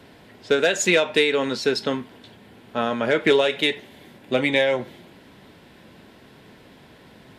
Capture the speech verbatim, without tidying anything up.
So that's the update on the system. Um, I hope you like it. Let me know.